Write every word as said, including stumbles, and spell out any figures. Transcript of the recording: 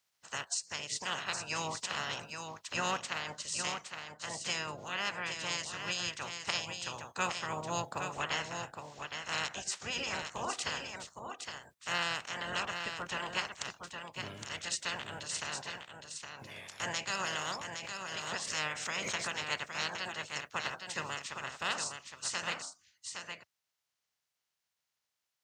that space, not have your time, your your time to your time and do whatever it is, read or paint or go for a walk or whatever, or whatever. Uh, it's really important, really important. Uh, and a lot of people don't get that. People don't get it. They just don't understand, don't understand it. And they go along, and they go along because they're afraid they're going to get abandoned if they put up too much of a fuss. So they, so they.